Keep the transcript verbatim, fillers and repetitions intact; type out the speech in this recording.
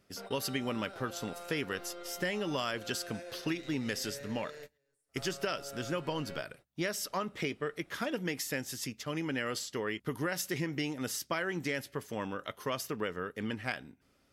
while also being one of my personal favorites, Staying Alive just completely misses the mark. It just does. There's no bones about it. Yes, on paper, it kind of makes sense to see Tony Manero's story progress to him being an aspiring dance performer across the river in Manhattan.